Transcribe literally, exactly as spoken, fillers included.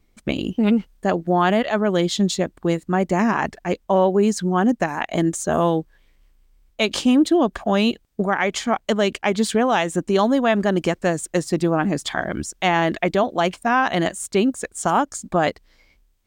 me mm-hmm. that wanted a relationship with my dad. I always wanted that. And so it came to a point where I try, like, I just realized that the only way I'm going to get this is to do it on his terms. And I don't like that. And it stinks. It sucks. But